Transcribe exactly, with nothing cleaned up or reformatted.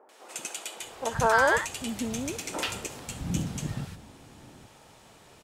Ajá. Uh-huh.